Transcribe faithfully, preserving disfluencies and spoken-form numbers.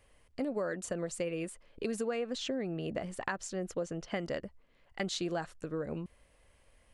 In a word, said Mercedes, it was a way of assuring me that his abstinence was intended, and she left the room.